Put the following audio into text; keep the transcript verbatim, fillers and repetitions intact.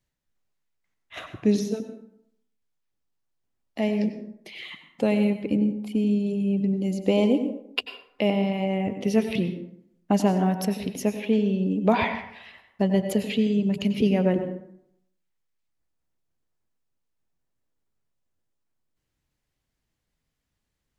بالظبط. ايوه. طيب انتي بالنسبة لك آه تسافري مثلا، لو تسافري تسافري بحر ولا تسافري مكان فيه جبل؟